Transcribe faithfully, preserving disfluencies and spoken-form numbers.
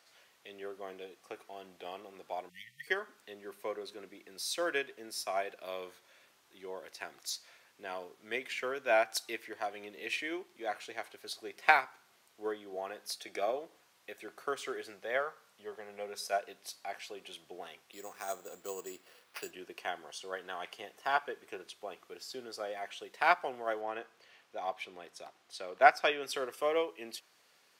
and you're going to click on Done on the bottom right here, and your photo is going to be inserted inside of your attempts. Now, make sure that if you're having an issue, you actually have to physically tap where you want it to go. If your cursor isn't there, you're going to notice that it's actually just blank. You don't have the ability to do the camera. So right now I can't tap it because it's blank, but as soon as I actually tap on where I want it, the option lights up. So that's how you insert a photo into